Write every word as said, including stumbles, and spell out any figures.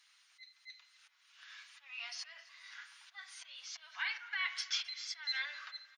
There you go. So let's see. So if I go back to two seven.